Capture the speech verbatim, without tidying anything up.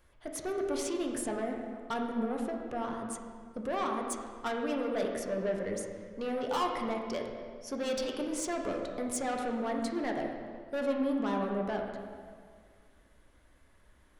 had spent the preceding summer on the Norfolk Broads. The Broads are really lakes or rivers, nearly all connected, so they had taken a sailboat and sailed from one to another, living meanwhile on their boat.